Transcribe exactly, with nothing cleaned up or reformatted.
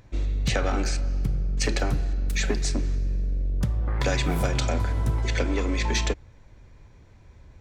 Ich habe Angst, zittern, schwitzen. Gleich mein Beitrag. Ich blamiere mich bestimmt.